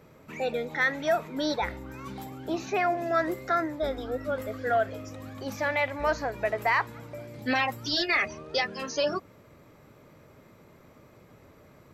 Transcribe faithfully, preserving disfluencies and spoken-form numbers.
Pero en cambio, mira, hice un montón de dibujos de flores y son hermosos, ¿verdad? Martina, te aconsejo